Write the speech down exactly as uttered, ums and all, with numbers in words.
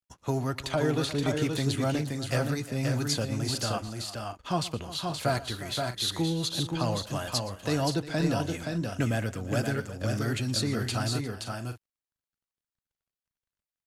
who work tirelessly to keep things running, everything would suddenly stop. Hospitals, factories, schools, and power plants, they all depend on you, no matter the weather, emergency, or time of